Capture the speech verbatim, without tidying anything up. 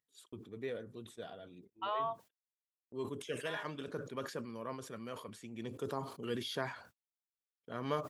كنت ببيع ايربودز على الاونلاين، اه وكنت شغال الحمد لله، كنت بكسب من وراها مثلا مية وخمسين جنيه القطعه غير الشحن، فاهمه؟